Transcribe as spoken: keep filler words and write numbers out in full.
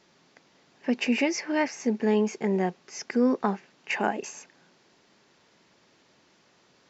for children who have siblings in the school of choice